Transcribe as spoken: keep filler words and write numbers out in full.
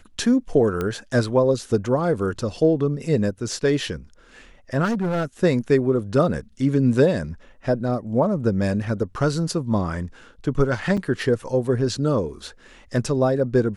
two porters as well as the driver to hold him in at the station. And I do not think they would have done it, even then, had not one of the men had the presence of mind to put a handkerchief over his nose and to light a bit of